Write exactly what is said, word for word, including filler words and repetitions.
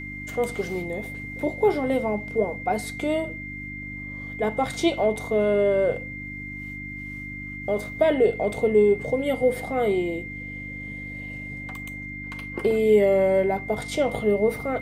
Je pense que je mets neuf. Pourquoi j'enlève un point? Parce que la partie entre... Euh, entre, pas le, entre le premier refrain et... Et euh, la partie entre le refrain